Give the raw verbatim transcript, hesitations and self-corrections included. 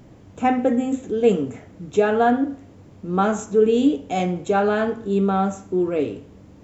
Tampines Link Jalan Mastuli and Jalan Emas Urai